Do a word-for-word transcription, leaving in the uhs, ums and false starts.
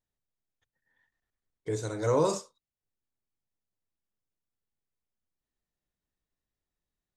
¿Quieres arrancar vos?